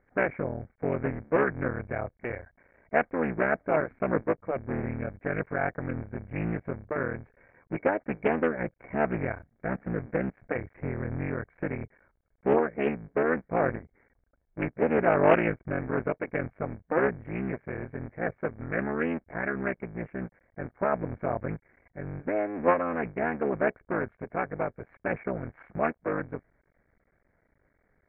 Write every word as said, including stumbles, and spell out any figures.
special for the bird nerds out there. After we wrapped our summer book club reading of Jennifer Ackerman's The Genius of Birds, we got together at Caveat, that's an event space here in New York City, for a bird party. We pitted our audience members up against some bird geniuses in tests of memory, pattern recognition, and problem solving, and then brought on a gaggle of experts to talk about the special and smart birds of